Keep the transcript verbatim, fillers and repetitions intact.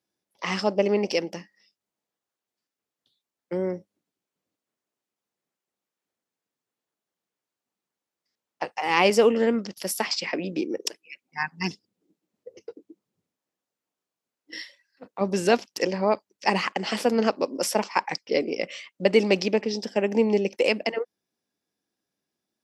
هاخد بالي منك امتى؟ امم عايزه اقول ان انا ما بتفسحش يا حبيبي يعني. اه بالظبط، اللي هو انا انا حاسه ان انا هبقى مقصره في حقك يعني، بدل ما اجيبك عشان تخرجني من الاكتئاب انا.